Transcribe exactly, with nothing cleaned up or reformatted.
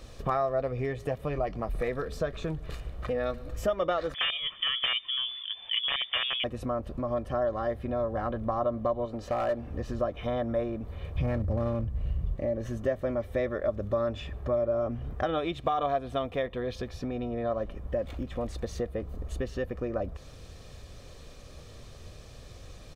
pile right over here is definitely like my favorite section. You know, something about this, like this my, my whole entire life, you know, rounded bottom, bubbles inside. This is like handmade, hand blown, and this is definitely my favorite of the bunch. But um, I don't know, each bottle has its own characteristics, meaning, you know, like that each one's specific, specifically like